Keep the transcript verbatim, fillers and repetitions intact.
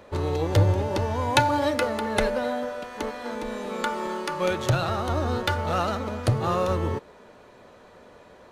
बजा